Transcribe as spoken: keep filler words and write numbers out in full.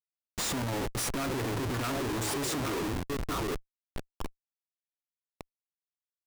sono state recuperate lo stesso giorno.